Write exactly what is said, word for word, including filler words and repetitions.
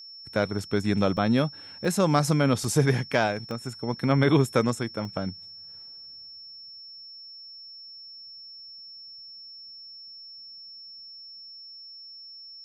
estar después yendo al baño. Eso más o menos sucede acá, entonces como que no me gusta, no soy tan fan.